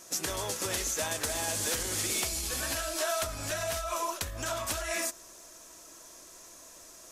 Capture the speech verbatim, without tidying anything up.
There's no place I'd rather be. No, no, no, no place.